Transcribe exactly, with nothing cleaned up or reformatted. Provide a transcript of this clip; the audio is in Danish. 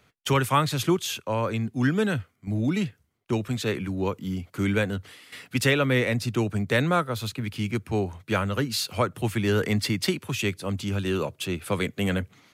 Tour de France er slut, og en ulmende, mulig dopingsag lurer i kølvandet. Vi taler med Antidoping Danmark, og så skal vi kigge på Bjarne Riis højt profilerede N T T-projekt, om de har levet op til forventningerne.